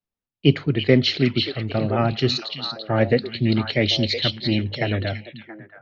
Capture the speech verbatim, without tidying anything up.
It would eventually become the largest private communications company in Canada.